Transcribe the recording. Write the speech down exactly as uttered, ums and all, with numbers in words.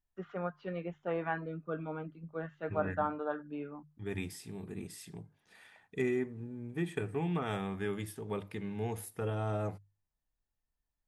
stesse emozioni che stai vivendo in quel momento in cui la stai Vero. guardando dal vivo. Verissimo, verissimo. E invece a Roma avevo visto qualche mostra